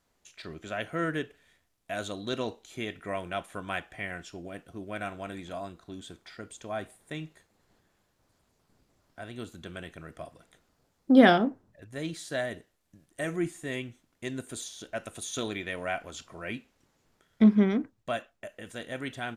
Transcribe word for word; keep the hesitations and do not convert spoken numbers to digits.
It's true, because I heard it as a little kid growing up from my parents who went who went on one of these all-inclusive trips to, I think, I think it was the Dominican Republic. Yeah. They said everything in the fac- at the facility they were at was great, Mm-hmm. but if they, every time